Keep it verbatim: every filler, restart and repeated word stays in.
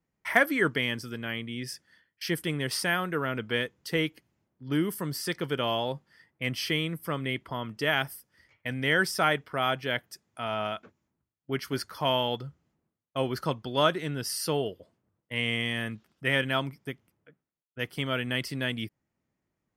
heavier bands of the nineties, shifting their sound around a bit. Take Lou from Sick of It All and Shane from Napalm Death and their side project, uh, which was called, oh, it was called Blood in the Soul. And they had an album that, that came out in nineteen ninety.